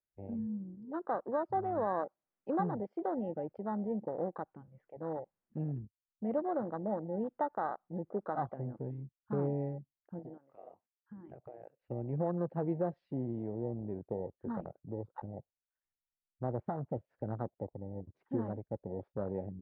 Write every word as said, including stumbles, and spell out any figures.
ううん。ん、なんか噂では、今まうん。でシドニーが一番人口多かったんですけど、うん。メルボルンがもう抜いたか抜くかみあ、たいな、本当に。へはい、え、感じなんですよ。か。はい。なんか、その日本の旅雑誌を読んでると、っていうか、はい。どうしても、まださんさつしかなかった頃の地球はい。のあり方をオーストラリアに